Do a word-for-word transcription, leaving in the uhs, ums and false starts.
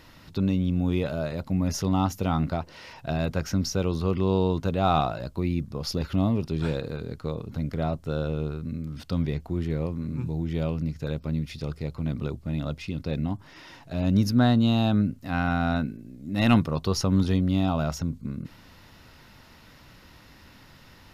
to není můj, jako moje silná stránka, tak jsem se rozhodl teda jako jí poslechnout, protože jako tenkrát v tom věku, že jo, bohužel některé paní učitelky jako nebyly úplně nejlepší, no to je jedno. Nicméně nejenom proto samozřejmě, ale já jsem